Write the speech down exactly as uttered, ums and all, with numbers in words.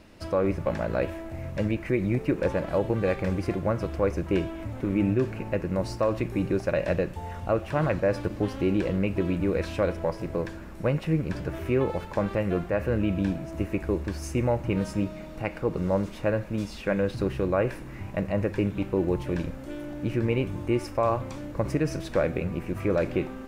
stories about my life, and recreate YouTube as an album that I can visit once or twice a day to relook at the nostalgic videos that I added. I'll try my best to post daily and make the video as short as possible. Venturing into the field of content will definitely be difficult to simultaneously tackle the nonchalantly strenuous social life and entertain people virtually. If you made it this far, consider subscribing if you feel like it.